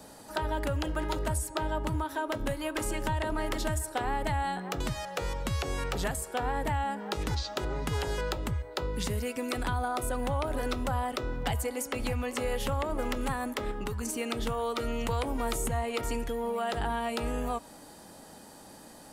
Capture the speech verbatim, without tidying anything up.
Қаға көңіл біл бұл тас баға, бұл махаббат біле білсе қарамайды жасқа да, жасқа да. Жүрегімнен ала алсаң орын бар, қателеспеге мүлде жолымнан. Бүгін сенің жолың болмаса, ертең туар айың.